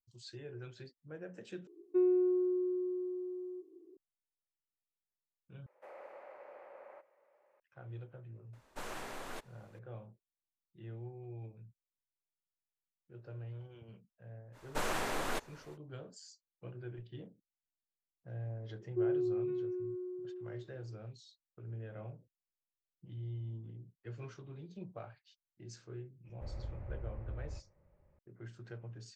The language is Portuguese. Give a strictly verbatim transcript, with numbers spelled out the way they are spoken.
pulseiras, eu não sei, mas deve ter tido. Hum, Camila Cabello. Ah, legal. Eu, eu também, é, eu fui no show do Guns quando teve aqui. É, já tem vários anos, já tem acho que mais de dez anos, foi no Mineirão. E eu fui no show do Linkin Park. Esse foi, nossa, esse foi muito legal, ainda mais depois de tudo que aconteceu.